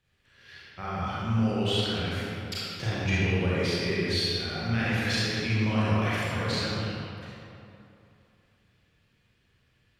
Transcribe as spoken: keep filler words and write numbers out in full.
uh, most kind of tangible ways it is uh, manifested in my life, for example.